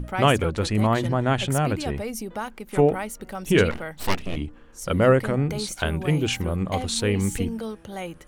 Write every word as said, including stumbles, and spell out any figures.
Neither does he mind my nationality. For here, said he, Americans and Englishmen are the same people.